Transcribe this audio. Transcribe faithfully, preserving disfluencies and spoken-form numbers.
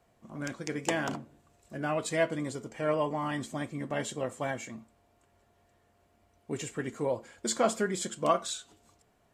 I'm going to click it again, and now what's happening is that the parallel lines flanking your bicycle are flashing, which is pretty cool. This cost thirty-six bucks.